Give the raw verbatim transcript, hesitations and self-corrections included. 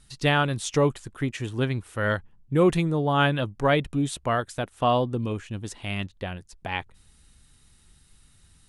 down and stroked the creature's living fur, noting the line of bright blue sparks that followed the motion of his hand down its back.